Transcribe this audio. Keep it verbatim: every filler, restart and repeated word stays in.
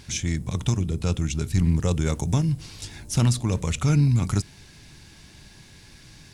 și actorul de teatru și de film Radu Iacoban, s-a născut la Pașcani, a crescut